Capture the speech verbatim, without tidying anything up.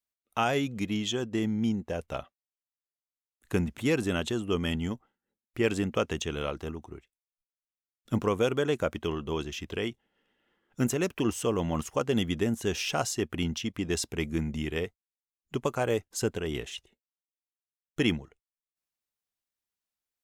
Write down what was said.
ai grijă de mintea ta. Când pierzi în acest domeniu, pierzi în toate celelalte lucruri. În Proverbele, capitolul douăzeci și trei, înțeleptul Solomon scoate în evidență șase principii despre gândire, după care să trăiești. Primul.